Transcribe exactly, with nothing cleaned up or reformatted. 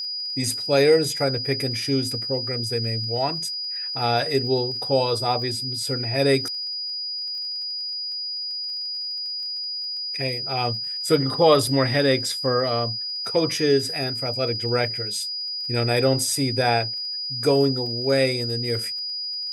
these players trying to pick and choose the programs they may want. Uh, it will cause obviously certain headaches. Okay, uh, so it can cause more headaches for uh, coaches and for athletic directors. You know, and I don't see that going away in the near future.